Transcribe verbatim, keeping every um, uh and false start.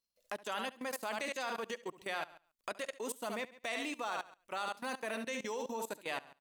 ਅਚਾਨਕ ਮੈਂ ਸਾਢੇ ਚਾਰ ਵਜੇ ਉੱਠਿਆ ਅਤੇ ਉਸ ਸਮੇਂ ਪਹਿਲੀ ਵਾਰ ਪ੍ਰਾਰਥਨਾ ਕਰਨ ਦੇ ਯੋਗ ਹੋ ਸਕਿਆ।